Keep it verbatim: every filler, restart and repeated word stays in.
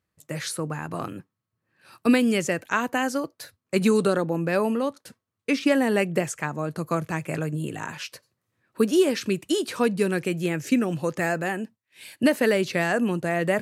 szobában. A mennyezet átázott, egy jó darabon beomlott, és jelenleg deszkával takarták el a nyílást. Hogy ilyesmit így hagyjanak egy ilyen finom hotelben? Ne felejts el, mondta Elder,